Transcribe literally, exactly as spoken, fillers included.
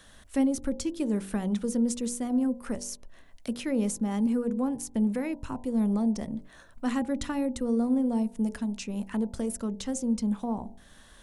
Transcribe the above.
Fanny's particular friend was a Mister Samuel Crisp, a curious man who had once been very popular in London, but had retired to a lonely life in the country at a place called Chesington Hall.